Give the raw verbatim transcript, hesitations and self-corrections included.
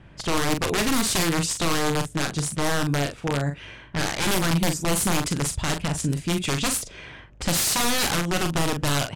story, but we're going to share your story with not just them, but for uh, anyone who's listening to this podcast in the future, just to share a little bit about